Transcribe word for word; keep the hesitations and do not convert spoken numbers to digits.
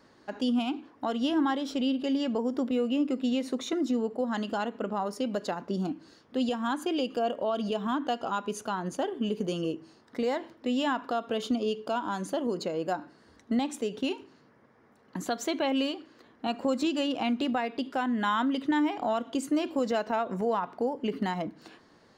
आती हैं और ये हमारे शरीर के लिए बहुत उपयोगी हैं क्योंकि ये सूक्ष्म जीवों को हानिकारक प्रभाव से बचाती हैं। तो यहाँ से लेकर और यहाँ तक आप इसका आंसर लिख देंगे। क्लियर? तो ये आपका प्रश्न एक का आंसर हो जाएगा। नेक्स्ट देखिए, सबसे पहले खोजी गई एंटीबायोटिक का नाम लिखना है और किसने खोजा था वो आपको लिखना है।